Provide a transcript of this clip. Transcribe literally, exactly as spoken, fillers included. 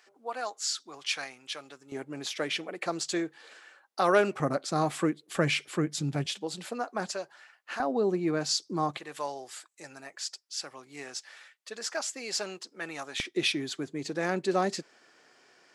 what else will change under the new administration when it comes to our own products, our fruit, fresh fruits and vegetables? And from that matter, how will the U S market evolve in the next several years? To discuss these and many other sh- issues with me today, I'm delighted